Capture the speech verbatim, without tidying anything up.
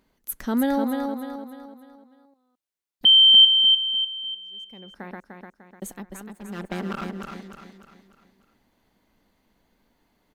It's coming, it's coming along. along. Just kind of crying. This episode is not a bad mom.